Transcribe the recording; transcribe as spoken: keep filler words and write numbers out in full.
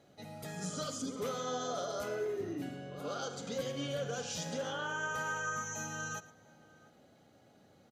Засыпай под пение дождя.